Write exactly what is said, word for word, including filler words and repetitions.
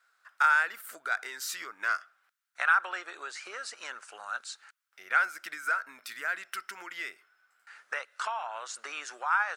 alifuga ensi yonna. And I believe it was his influence era nzikiriza nti lyali ttutumu lye that caused these wise